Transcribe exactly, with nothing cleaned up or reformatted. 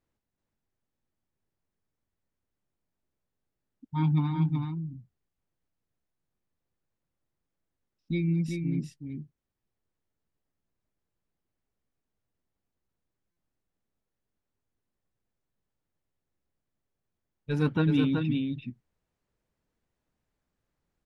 Uhum, uhum. Sim, sim, sim. Exatamente. Exatamente.